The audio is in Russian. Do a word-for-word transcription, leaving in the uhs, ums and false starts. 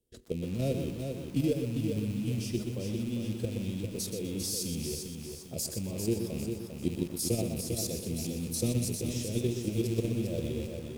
Коммунарий и объединяющих по имени Корнилия по своей силе, а скоморохам и блудцам и всяким злецам запрещали и возбраняли